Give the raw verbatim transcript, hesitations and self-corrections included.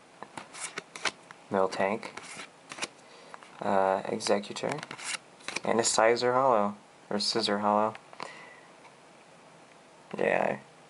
Miltank, uh, Executor, and a Sizer Hollow, or Scizor Hollow. Yeah,